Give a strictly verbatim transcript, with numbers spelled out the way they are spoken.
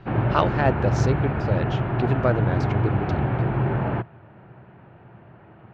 How had the sacred pledge given by the Master been redeemed?